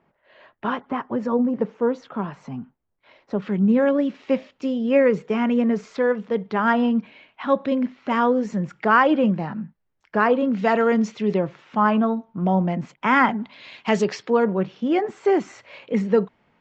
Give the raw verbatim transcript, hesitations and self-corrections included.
But that was only the first crossing. So for nearly fifty years, Danian has served the dying, helping thousands, guiding them, guiding veterans through their final moments, and has explored what he insists is the